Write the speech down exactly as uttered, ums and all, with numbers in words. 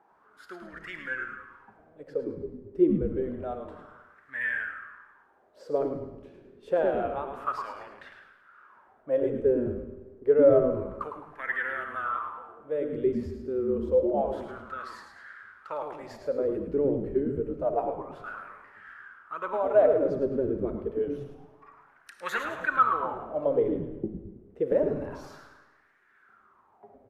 Stor timmer, liksom timmerbyggnad med svart kärad fasad med lite grön, koppargröna vägglister och så avslutas taklisterna i ett draghuvud åt alla håll. Ja, det var räknat som ett väldigt vackert hus. Och sen åker man då, om man vill, till Vännäs.